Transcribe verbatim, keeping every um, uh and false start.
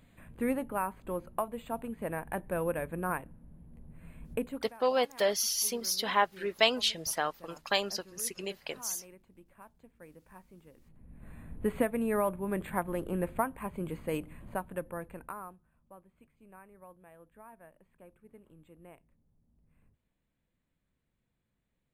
through the glass doors of the shopping centre at Burwood overnight. It took the poet thus seems to have revenged himself on claims of insignificance. The seventy-year-old woman travelling in the front passenger seat suffered a broken arm, while the sixty-nine-year-old male driver escaped with an injured neck.